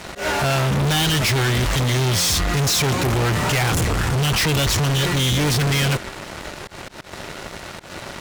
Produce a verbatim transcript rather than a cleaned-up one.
uh, manager, you can use, insert the word gaffer. I'm not sure that's one that you use in the N F L.